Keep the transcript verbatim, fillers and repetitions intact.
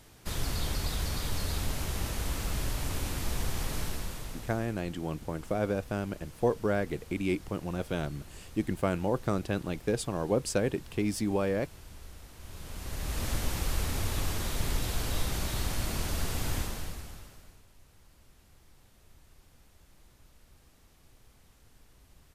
Ukiah ninety-one point five F M, and Fort Bragg at eighty-eight point one F M. You can find more content like this on our website at K Z Y X.